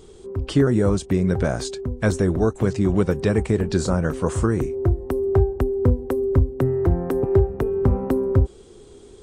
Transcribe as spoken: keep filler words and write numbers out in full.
Curios being the best, as they work with you with a dedicated designer for free.